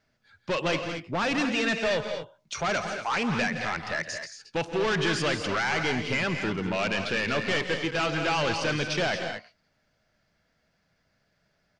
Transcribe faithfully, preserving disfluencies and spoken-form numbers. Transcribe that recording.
But, like, why didn't the N F L try to find that context before just, like, dragging Cam through the mud and saying, okay, fifty thousand dollars, send the check?